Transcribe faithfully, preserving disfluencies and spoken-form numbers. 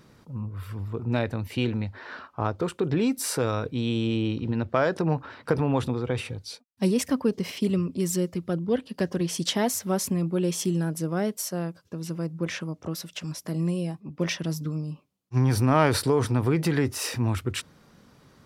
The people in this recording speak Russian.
в, на этом фильме, а то, что длится, и именно поэтому к этому можно возвращаться. А есть какой-то фильм из этой подборки, который сейчас вас наиболее сильно отзывается, как-то вызывает больше вопросов, чем остальные, больше раздумий? Не знаю, сложно выделить, может быть,